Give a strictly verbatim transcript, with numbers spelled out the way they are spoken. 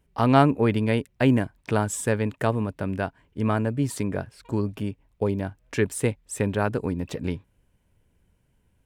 ꯑꯉꯥꯡ ꯑꯣꯏꯔꯤꯉꯩ ꯑꯩꯅ ꯀ꯭ꯂꯥꯁ ꯁꯚꯦꯟ ꯀꯥꯕ ꯃꯇꯝꯗ ꯏꯃꯥꯟꯅꯕꯤꯁꯤꯡꯒ ꯁ꯭ꯀꯨꯜꯒꯤ ꯑꯣꯏꯅ ꯇ꯭ꯔꯤꯞꯁꯦ ꯁꯦꯟꯗ꯭ꯔꯥꯗ ꯑꯣꯏꯅ ꯆꯠꯂꯤ꯫